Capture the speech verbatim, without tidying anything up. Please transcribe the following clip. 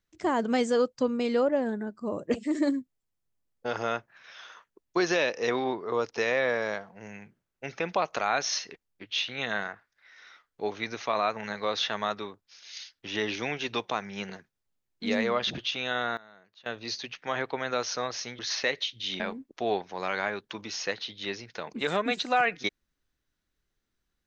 complicado, mas eu tô melhorando agora. Aham. Pois é, eu, eu até um, um tempo atrás eu tinha ouvido falar de um negócio chamado jejum de dopamina. E aí eu Hum, acho que eu tinha, tinha visto tipo uma recomendação assim por sete dias. Aí eu, pô, vou largar o YouTube sete dias então. E eu realmente larguei.